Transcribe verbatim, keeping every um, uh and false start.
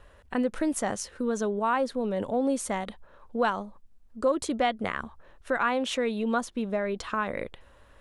And the princess, who was a wise woman, only said, "Well, go to bed now, for I am sure you must be very tired."